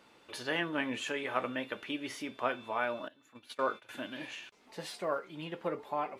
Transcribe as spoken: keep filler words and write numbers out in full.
Today I'm going to show you how to make a P V C pipe violin from start to finish. To start, you need to put a pot of